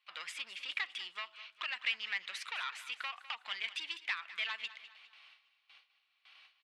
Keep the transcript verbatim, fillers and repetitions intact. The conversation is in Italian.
modo significativo con l'apprendimento scolastico o con le attività della vita.